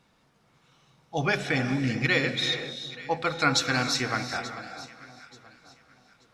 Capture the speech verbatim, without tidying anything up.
O bé fent un ingrés o per transferència bancària.